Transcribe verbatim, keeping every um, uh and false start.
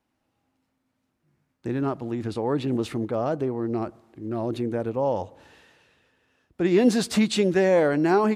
They did not believe his origin was from God. They were not acknowledging that at all. But he ends his teaching there, and now he